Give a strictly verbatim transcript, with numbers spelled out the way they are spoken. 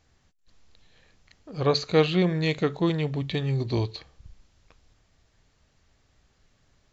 расскажи мне какой нибудь анекдот